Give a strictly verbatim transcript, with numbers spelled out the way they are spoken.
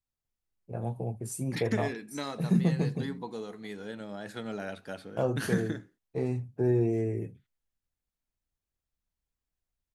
Digamos como que sí, que no. No, también estoy un poco dormido, ¿eh? No, a eso no le hagas caso, ¿eh? Ok. Este,